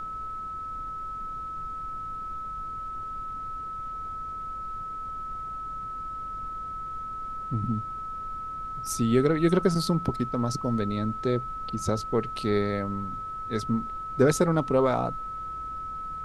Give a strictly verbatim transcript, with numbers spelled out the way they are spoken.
Ujú. Sí, yo creo, yo creo que eso es un poquito más conveniente, quizás porque mm, es, m- debe ser una prueba